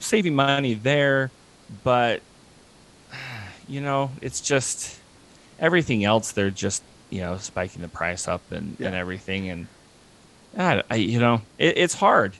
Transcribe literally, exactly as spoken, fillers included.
saving money there, but you know, it's just everything else. They're just, you know, spiking the price up and, yeah. and everything. And I, I, you know, it, it's hard.